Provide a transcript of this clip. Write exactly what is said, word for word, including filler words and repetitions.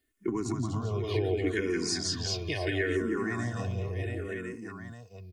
it was, it was really cool because, you know, you're, you're in it and you're in it, you're in it, you're in it. And